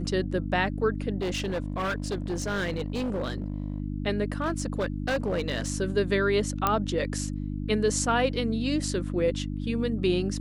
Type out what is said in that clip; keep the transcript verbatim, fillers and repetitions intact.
the backward condition of arts of design in England, and the consequent ugliness of the various objects in the sight and use of which human beings